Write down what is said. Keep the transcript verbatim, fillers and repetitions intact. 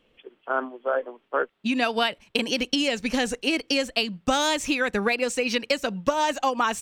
The time was right. It was perfect. You know what? And it is, because it is a buzz here at the radio station. It's a buzz on my